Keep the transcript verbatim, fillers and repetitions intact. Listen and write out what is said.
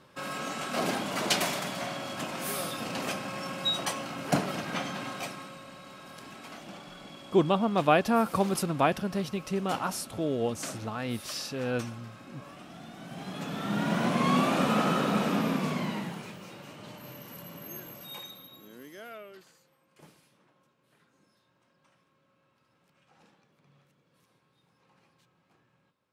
Gut, machen wir mal weiter. Kommen wir zu einem weiteren Technikthema. Astro Slide. Ähm